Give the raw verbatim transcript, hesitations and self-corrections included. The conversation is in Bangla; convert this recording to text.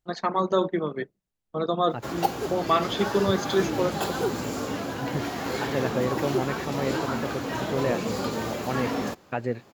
মানে সামাল দাও কিভাবে? মানে তোমার আচ্ছা উম, কোনো মানসিক কোনো স্ট্রেস পড়ে না তো? আচ্ছা দেখো, এরকম অনেক সময় এরকম একটা পরিস্থিতি চলে আসে যে তোমার অনেক কাজের